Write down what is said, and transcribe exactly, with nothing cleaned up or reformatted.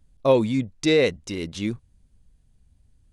Oh, you did, did you?